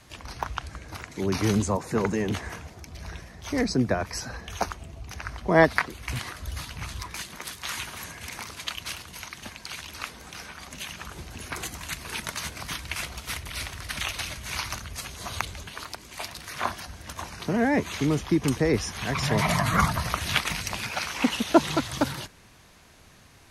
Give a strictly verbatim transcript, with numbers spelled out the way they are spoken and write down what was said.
The lagoon's all filled in. Here are some ducks. Quack. All right, Timo's keeping pace. Excellent.